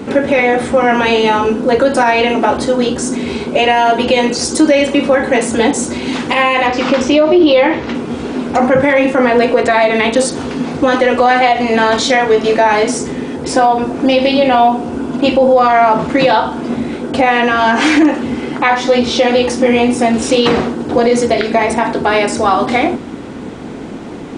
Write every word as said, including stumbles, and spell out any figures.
Prepare for my um, liquid diet in about two weeks. It uh, begins two days before Christmas, and as you can see over here, I'm preparing for my liquid diet, and I just wanted to go ahead and uh, share with you guys. So maybe, you know, people who are uh, pre-op can uh, actually share the experience and see what is it that you guys have to buy as well, okay?